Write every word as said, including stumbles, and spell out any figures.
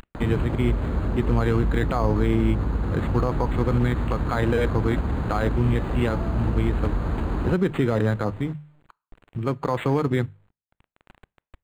जैसे कि ये तुम्हारी हो गई क्रेटा हो गई, स्कोडा फॉक्सवैगन में स्काईलैक हो गई, टाइगून एटी हो गई, ये सब ये सब अच्छी गाड़ियाँ काफ़ी, मतलब क्रॉसओवर भी है।